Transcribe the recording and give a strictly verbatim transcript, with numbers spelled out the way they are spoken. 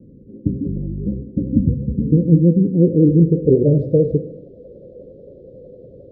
Azadi او اورګن په پروګرام ستاسو